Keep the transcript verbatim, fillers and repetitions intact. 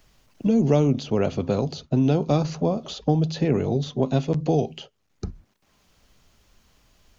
No roads were ever built, and no earthworks or materials were ever bought.